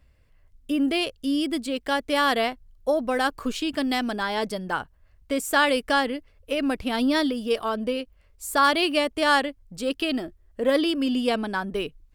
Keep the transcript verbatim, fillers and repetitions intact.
इं'दे ईद जेह्का ध्यार ऐ ओह् बड़ा खुशी कन्नै मनाया जंदा ते साढ़े घर एह् मठेआइयां लेइयै औंदे सारे गै ध्यार जेह्के न रली मिलियै मनांदे